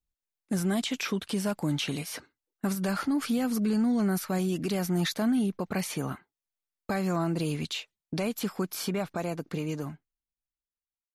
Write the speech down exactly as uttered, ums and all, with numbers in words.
Значит, шутки закончились. Вздохнув, я взглянула на свои грязные штаны и попросила: «Павел Андреевич, дайте хоть себя в порядок приведу».